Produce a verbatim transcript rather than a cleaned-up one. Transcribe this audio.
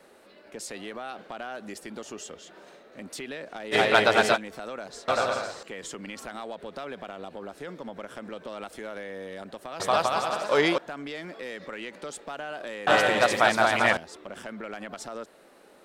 que se lleva para distintos usos. En Chile hay plantas desalinizadoras que suministran agua potable para la población, como por ejemplo toda la ciudad de Antofagasta. Hoy también eh, proyectos para eh, distintas faenas mineras. Por ejemplo, el año pasado